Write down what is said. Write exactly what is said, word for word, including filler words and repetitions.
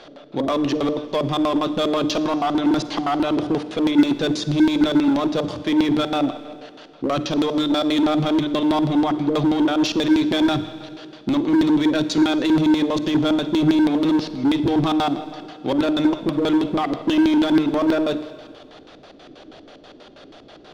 وأوجب الطهارة وشرع المسح على الخفين تسهيلا وتخفيفا. وأشهد أن لا إله إلا الله وحده لا شريك له، نؤمن بأسمائه وصفاته ونثبتها ولا نقبل تعطيلا ولا